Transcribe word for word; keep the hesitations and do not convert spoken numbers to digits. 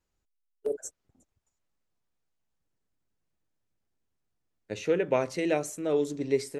Ya şöyle bahçeyle aslında havuzu birleştiren